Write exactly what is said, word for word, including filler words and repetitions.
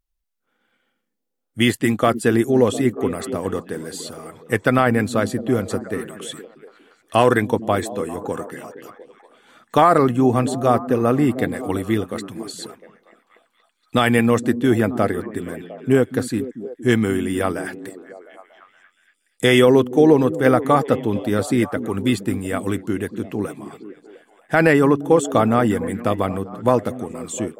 Vistin katseli ulos ikkunasta odotellessaan, että nainen saisi työnsä tehdyksi. Aurinko paistoi jo korkealta. Karl Johansgatella liikenne oli vilkastumassa. Nainen nosti tyhjän tarjottimen, nyökkäsi, hymyili ja lähti. Ei ollut kulunut vielä kahta tuntia siitä, kun Wistingiä oli pyydetty tulemaan. Hän ei ollut koskaan aiemmin tavannut valtakunnan syyttäjää.